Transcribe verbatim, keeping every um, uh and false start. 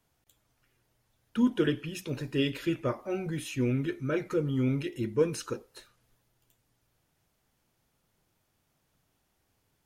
Toutes les pistes ont été écrites par Angus Young, Malcolm Young et Bon Scott.